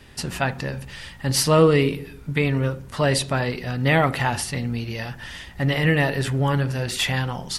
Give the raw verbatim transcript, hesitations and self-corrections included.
It's effective, and slowly being replaced by uh, narrowcasting media, and the internet is one of those channels.